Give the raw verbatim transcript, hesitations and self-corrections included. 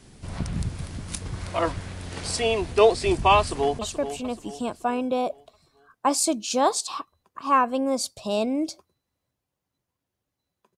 are seem don't seem possible. Description if you can't find it. I suggest ha having this pinned.